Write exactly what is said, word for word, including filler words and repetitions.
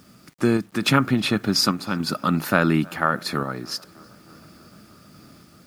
The, the Championship is sometimes unfairly characterised